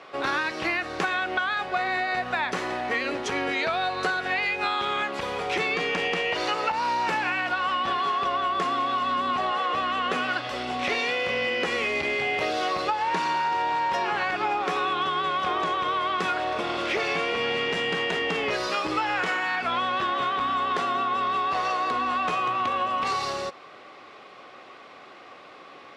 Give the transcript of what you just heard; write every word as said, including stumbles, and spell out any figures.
I can't find my way back into your loving arms. Keep the light on. Keep the light on. Keep the light on.